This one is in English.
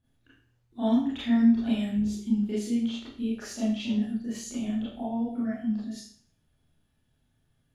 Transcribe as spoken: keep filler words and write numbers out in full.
Long-term plans envisaged the extension of the stand all around this.